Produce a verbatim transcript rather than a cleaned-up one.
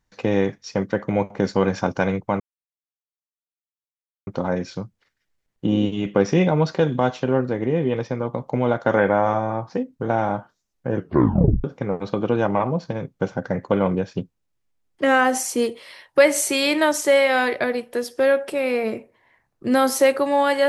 que siempre como que sobresaltan en cuanto a eso. Y pues sí, digamos que el Bachelor Degree viene siendo co- como la carrera, sí, la, el que nosotros llamamos, en- pues acá en Colombia, sí. Ah, sí. Pues sí, no sé, ahor- ahorita espero que, no sé cómo vaya